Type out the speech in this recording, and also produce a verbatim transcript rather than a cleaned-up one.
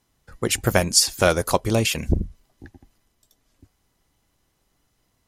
which prevents further copulation.